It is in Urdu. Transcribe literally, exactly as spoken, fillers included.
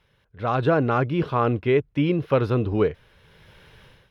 راجہ ناگی خان کے تین فرزند ہوئے۔